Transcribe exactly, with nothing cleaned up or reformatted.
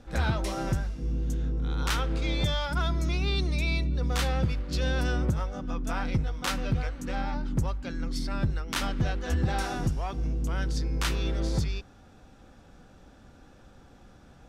tawa. Kaya aminin na marami dyan mga babae na magaganda. Huwag ka lang sanang madadala. Huwag mong pansinin o si